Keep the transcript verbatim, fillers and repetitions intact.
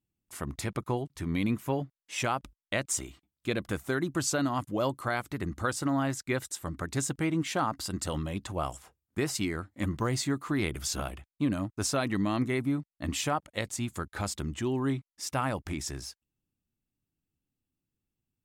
From typical to meaningful, shop Etsy. Get up to thirty percent off well-crafted and personalized gifts from participating shops until May twelfth. This year, embrace your creative side. You know, the side your mom gave you, and shop Etsy for custom jewelry, style pieces,